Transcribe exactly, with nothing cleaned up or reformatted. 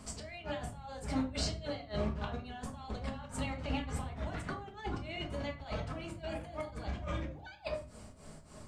stirring us all this commotion and giving us all the cups and everything. I'm just like, what's going on, dudes? And they're like, twenty-seven cents. I was like, what?